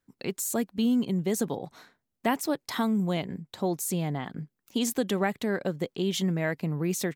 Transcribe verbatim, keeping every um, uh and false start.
It's like being invisible. That's what Tung Nguyen told C N N. He's the director of the Asian American Research